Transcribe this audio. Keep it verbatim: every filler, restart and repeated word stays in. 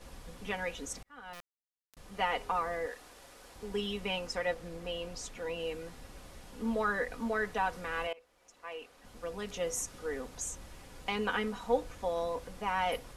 generations to come that are leaving sort of mainstream, more more dogmatic type religious groups. And I'm hopeful that